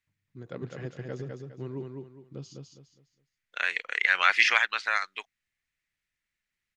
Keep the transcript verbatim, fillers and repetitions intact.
نتقابل في حته كذا كذا ونروح بس. ايوه يعني ما فيش واحد مثلا عندكم